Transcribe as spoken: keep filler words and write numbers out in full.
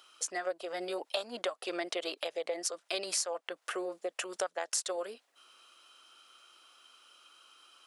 has never given you any documentary evidence of any sort to prove the truth of that story?